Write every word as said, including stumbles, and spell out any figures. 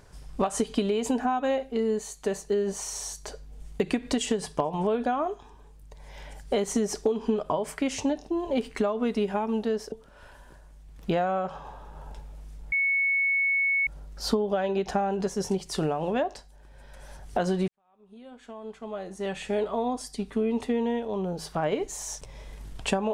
Was ich gelesen habe, ist, das ist ägyptisches Baumwollgarn. Es ist unten aufgeschnitten. Ich glaube, die haben das ja so reingetan, dass es nicht zu lang wird. Also die Farben hier schauen schon mal sehr schön aus, die Grüntöne und das Weiß. Camo